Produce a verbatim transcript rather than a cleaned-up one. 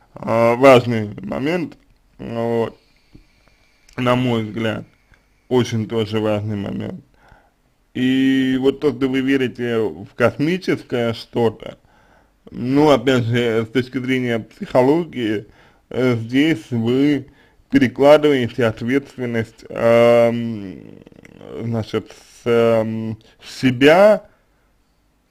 э, важный момент, вот, на мой взгляд, очень тоже важный момент. И вот то, что вы верите в космическое что-то, ну, опять же, с точки зрения психологии, э, здесь вы перекладываете ответственность, э, значит, с э, себя